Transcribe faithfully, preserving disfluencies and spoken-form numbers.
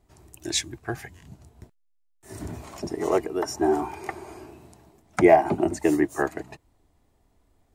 This should be perfect. Let's take a look at this now. Yeah, that's going to be perfect.